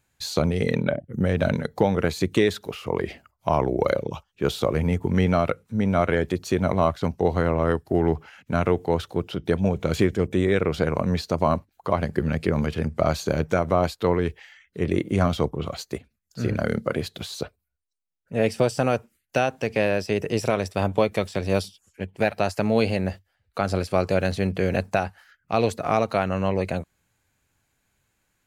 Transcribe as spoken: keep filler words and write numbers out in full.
niin meidän kongressikeskus oli alueella, jossa oli niin kuin minar, minareetit siinä Laakson pohjalla jo kuulu nämä rukouskutsut ja muuta. Ja siitä oltiin Jerusalemista vaan kahdenkymmenen kilometrin päässä ja tämä väestö oli eli ihan sopuisasti siinä mm. ympäristössä. Ja eikö voisi sanoa, että tämä tekee siitä Israelista vähän poikkeuksellisia, jos nyt vertaa sitä muihin kansallisvaltioiden syntyyn, että alusta alkaen on ollut ikään kuin